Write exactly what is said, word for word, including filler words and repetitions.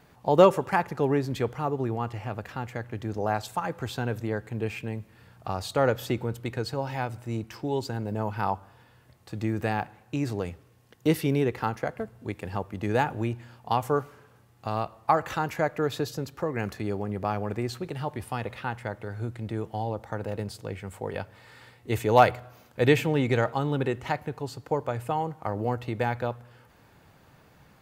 Although for practical reasons you'll probably want to have a contractor do the last five percent of the air conditioning uh, startup sequence because he'll have the tools and the know-how to do that easily. If you need a contractor, we can help you do that. We offer uh, our contractor assistance program to you when you buy one of these. We can help you find a contractor who can do all or part of that installation for you if you like. Additionally, you get our unlimited technical support by phone, our warranty backup,